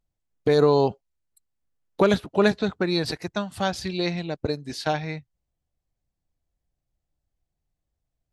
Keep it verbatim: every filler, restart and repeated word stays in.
Pero, ¿cuál es, tu- cuál es tu experiencia? ¿Qué tan fácil es el aprendizaje